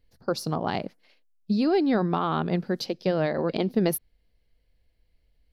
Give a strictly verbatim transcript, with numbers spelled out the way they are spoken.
personal life. You and your mom in particular were infamous